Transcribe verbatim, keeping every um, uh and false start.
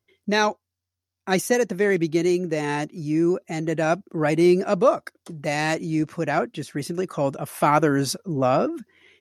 Now, I said at the very beginning that you ended up writing a book that you put out just recently called A Father's Love.